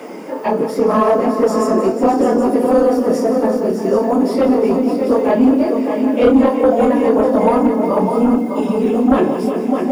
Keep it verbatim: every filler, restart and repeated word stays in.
Aproximadamente sesenta y cuatro nueve trescientas veintidós municiones de distinto calibre en las comunas de Puerto Montt, Maullín y Los Molles.